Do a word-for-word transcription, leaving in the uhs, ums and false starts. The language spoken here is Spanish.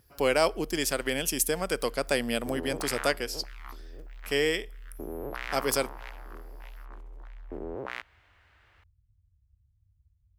poder utilizar bien el sistema te toca timear muy bien tus ataques, que a pesar